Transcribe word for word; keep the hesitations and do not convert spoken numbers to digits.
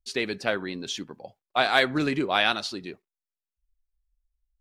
David Tyree in the Super Bowl. I, I really do. I honestly do.